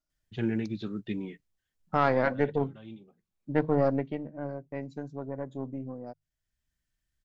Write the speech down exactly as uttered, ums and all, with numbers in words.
Tension लेने की जरूरत ही नहीं है। हाँ यार, कभी देखो। झगड़ा ही नहीं भाई। देखो यार, लेकिन टेंशन वगैरह जो भी हो यार,